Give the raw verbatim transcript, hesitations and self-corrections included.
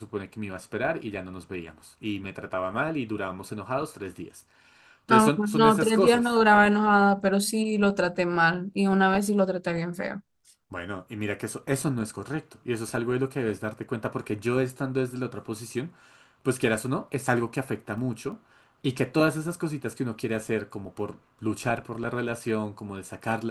supone que me iba a esperar y ya no nos veíamos. Y me trataba mal y durábamos enojados tres días. Entonces No, son, pues son no, esas tres días no cosas. duraba enojada, pero sí lo traté mal. Y una vez sí lo traté bien feo. Bueno, y mira que eso, eso no es correcto. Y eso es algo de lo que debes darte cuenta porque yo estando desde la otra posición, pues quieras o no, es algo que afecta mucho y que todas esas cositas que uno quiere hacer como por luchar por la relación, como de sacarla